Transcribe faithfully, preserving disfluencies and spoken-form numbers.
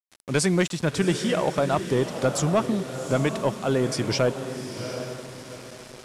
Und deswegen möchte ich natürlich hier auch ein Update dazu machen, damit auch alle jetzt hier Bescheid